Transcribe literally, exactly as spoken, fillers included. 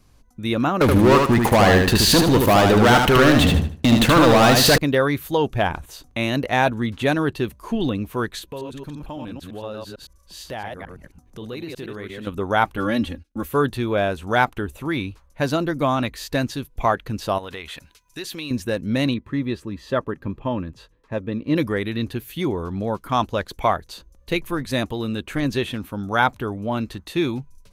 The amount of work required to simplify the Raptor engine, internalize secondary flow paths, and add regenerative cooling for exposed components was staggering. The latest iteration of the Raptor engine, referred to as Raptor three, has undergone extensive part consolidation. This means that many previously separate components have been integrated into fewer, more complex parts. Take, for example, in the transition from Raptor one to two,